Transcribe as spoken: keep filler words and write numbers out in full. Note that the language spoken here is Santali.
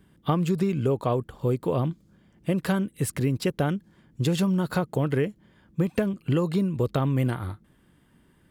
ᱟᱢ ᱡᱩᱫᱤ ᱞᱚᱜᱽ ᱟᱣᱩᱴ ᱦᱳᱭ ᱠᱚᱜᱼᱟᱢ, ᱮᱱᱠᱷᱟᱱ ᱥᱠᱨᱤᱱ ᱪᱮᱛᱟᱱ ᱡᱚᱡᱚᱢ ᱱᱟᱠᱷᱟ ᱠᱚᱬᱨᱮ ᱢᱤᱫᱴᱟᱝ ᱞᱚᱜᱽ ᱤᱱ ᱵᱳᱛᱟᱢ ᱢᱮᱱᱟᱜᱼᱟ ᱾